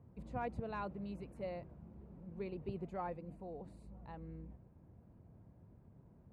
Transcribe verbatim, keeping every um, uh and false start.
We've tried to allow the music to really be the driving force. Um,